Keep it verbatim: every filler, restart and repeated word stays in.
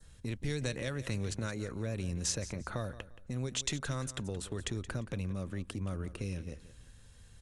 It appeared that everything was not yet ready in the second cart, in which two constables were to accompany Mavriky Mavrikyevich.